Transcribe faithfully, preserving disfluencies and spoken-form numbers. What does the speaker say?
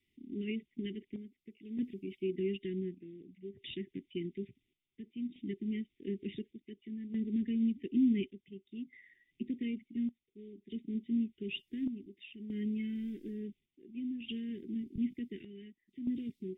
no jest nawet ponad sto kilometrów, jeśli dojeżdżamy do dwóch, trzech pacjentów. Pacjenci natomiast w ośrodku stacjonarnym wymagają nieco innej opieki i tutaj w związku z rosnącymi kosztami utrzymania wiemy, że no niestety, ale ceny rosną.